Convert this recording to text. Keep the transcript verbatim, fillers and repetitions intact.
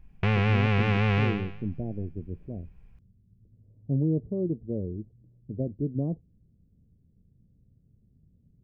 in battles of the flesh. And we have heard of those that did not